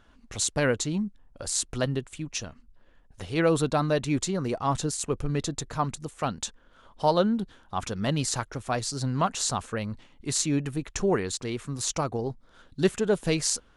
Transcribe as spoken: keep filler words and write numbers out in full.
prosperity, a splendid future. The heroes had done their duty, and the artists were permitted to come to the front. Holland, after many sacrifices and much suffering, issued victoriously from the struggle, lifted a face